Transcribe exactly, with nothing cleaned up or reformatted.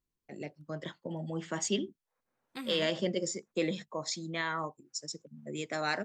la que encontrás como muy fácil. Eh, Ujú. hay gente que, se- que les cocina o que les hace como una dieta bar,